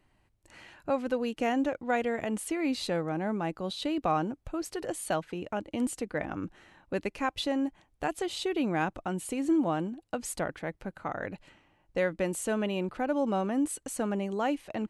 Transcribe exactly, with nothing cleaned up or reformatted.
Over the weekend, writer and series showrunner Michael Chabon posted a selfie on Instagram with the caption, "That's a shooting wrap on season one of Star Trek Picard. There have been so many incredible moments, so many life and